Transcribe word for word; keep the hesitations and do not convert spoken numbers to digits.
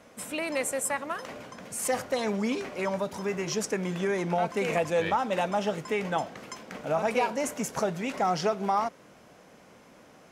Souffler nécessairement? Certains, oui, et on va trouver des justes milieux et monter okay. graduellement, okay. mais la majorité, non. Alors, okay. regardez ce qui se produit quand j'augmente